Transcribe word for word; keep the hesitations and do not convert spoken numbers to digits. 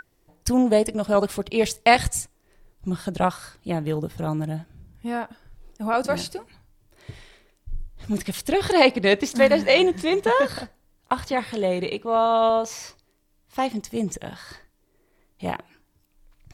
toen weet ik nog wel dat ik voor het eerst echt mijn gedrag ja, wilde veranderen. Ja. En hoe oud was ja. je toen? Moet ik even terugrekenen. Het is twintig eenentwintig. Acht jaar geleden. Ik was vijfentwintig. Ja.